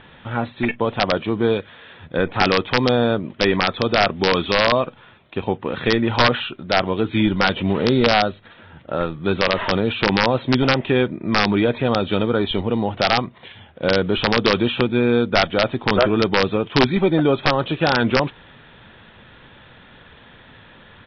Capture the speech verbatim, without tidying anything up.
هستید با توجه به تلاطم قیمت‌ها در بازار که خب خیلی هاش در واقع زیر مجموعه ای از وزارتخانه شماست. میدونم که مأموریتی هم از جانب رئیس جمهور محترم به شما داده شده در جهت کنترل بازار. توضیح بدین لطفاً آنچه که انجام